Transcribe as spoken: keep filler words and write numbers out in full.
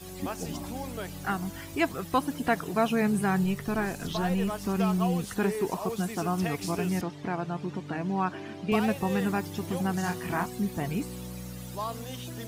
Áno. Ja v podstate tak uvažujem za niektoré ženy, ktorými, ktoré sú ochotné sa veľmi otvorene rozprávať na túto tému a vieme pomenovať, čo to znamená krásny penis.